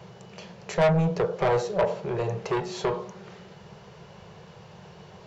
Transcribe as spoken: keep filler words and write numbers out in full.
Tell me the price of lentil soup.